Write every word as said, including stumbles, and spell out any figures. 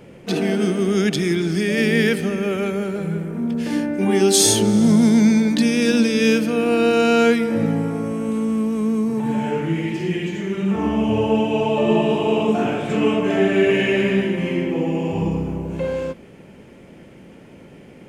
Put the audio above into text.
You delivered will soon deliver you. Mary, did you know that your baby boy